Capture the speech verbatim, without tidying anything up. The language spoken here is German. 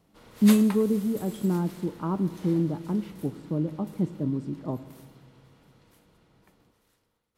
Nun wurde sie als nahezu abendfüllende, anspruchsvolle Orchestermusik aufgeführt.